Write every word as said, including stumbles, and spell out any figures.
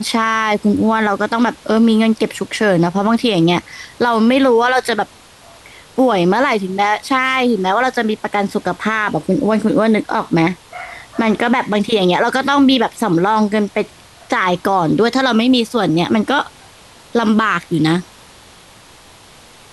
ใช่คุณอ้วนเราก็ต้องแบบเออมีเงินเก็บฉุกเฉินนะเพราะบางทีอย่างเงี้ยเราไม่รู้ว่าเราจะแบบป่วยเมื่อไหร่ถึงแม้ใช่ถึงแม้ว่าเราจะมีประกันสุขภาพแบบคุณอ้วนคุณอ้วนนึกออกไหมมันก็แบบบางทีอย่างเงี้ยเราก็ต้องมีแบบสำรองเงินไปจ่ายก่อนด้วยถ้าเราไม่มีส่วนเนี้ยมันก็ลำบากอยู่นะ